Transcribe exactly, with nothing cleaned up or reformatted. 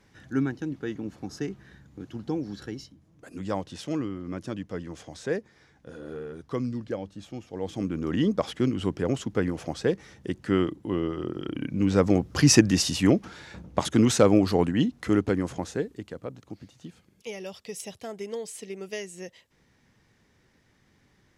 Le maintien du pavillon français, euh, tout le temps où vous serez ici? Bah, nous garantissons le maintien du pavillon français, euh, comme nous le garantissons sur l'ensemble de nos lignes, parce que nous opérons sous pavillon français et que euh, nous avons pris cette décision parce que nous savons aujourd'hui que le pavillon français est capable d'être compétitif. Et alors que certains dénoncent les mauvaises